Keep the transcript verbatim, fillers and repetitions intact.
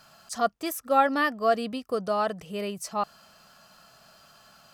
छत्तिसगढमा गरिबीको दर धेरै छ।